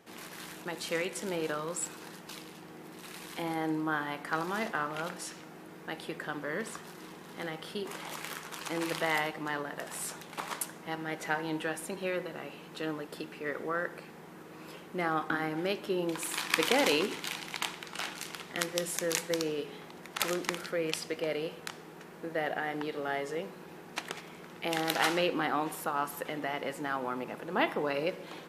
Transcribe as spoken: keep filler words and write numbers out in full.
my cherry tomatoes, and my calamari olives, my cucumbers, and I keep in the bag my lettuce. I have my Italian dressing here that I generally keep here at work. Now I'm making spaghetti, and this is the gluten-free spaghetti that I'm utilizing. And I made my own sauce, and that is now warming up in the microwave.